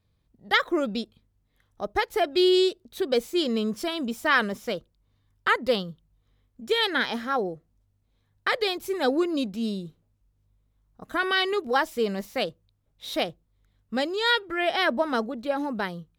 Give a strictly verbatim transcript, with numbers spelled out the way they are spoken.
Da koro bi, ɔpɛta bi tu bɛsii ne nkyɛn bisaa no sɛ, “Adɛn? Ɛdeɛn na ɛha wo? Adɛn enti na wonnidie?” Ɔkraman no buaa no sɛ, “Hwɛ, m'ani abere rebɔ m'agudeɛ ho ban